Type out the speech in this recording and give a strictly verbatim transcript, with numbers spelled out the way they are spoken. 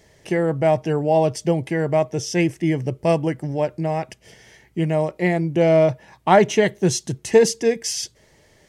care about their wallets, don't care about the safety of the public and whatnot, you know. And uh, I check the statistics.